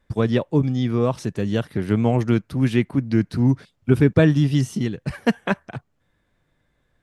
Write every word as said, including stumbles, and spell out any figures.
On pourrait dire omnivore, c'est-à-dire que je mange de tout, j'écoute de tout, je ne fais pas le difficile.